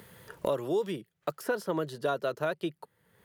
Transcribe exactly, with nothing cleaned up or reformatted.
और वो भी अक्सर समझ जाता था कि